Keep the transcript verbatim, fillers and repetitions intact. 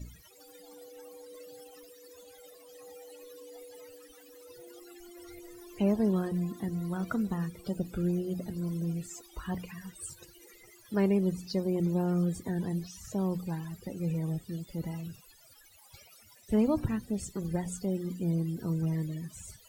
Hey everyone, and welcome back to the Breathe and Release podcast. My name is Jillian Rose, and I'm so glad that you're here with me today. Today we'll practice resting in awareness,